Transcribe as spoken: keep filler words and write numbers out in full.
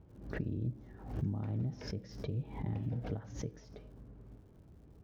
three minus sixty and plus sixty.